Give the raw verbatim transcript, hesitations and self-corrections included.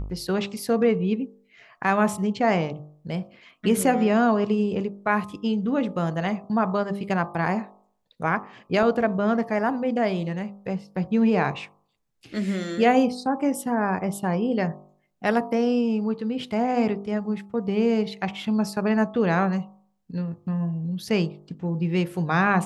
pessoas que sobrevivem a um acidente aéreo, né? Esse Uhum. avião, ele, ele parte em duas bandas, né? Uma banda fica na praia, lá, e a outra banda cai lá no meio da ilha, né? Perto perto de um riacho. E Uhum. aí, só que essa, essa ilha, ela tem muito mistério, tem alguns poderes, acho que chama sobrenatural, né? Não, não, não sei, tipo, de ver fumaça,